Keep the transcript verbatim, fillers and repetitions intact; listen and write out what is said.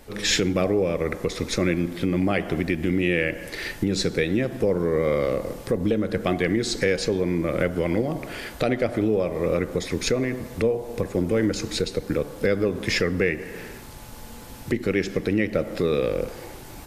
Shëmbaruar rekonstruksionin në maj të vitit dy mijë e njëzet e një, por problemet e pandemisë e sollën e vonuan. Tani ka filluar rekonstruksioni, do përfundoj me sukses të plot. Edhe do të shërbej pikërisht për të njëjtat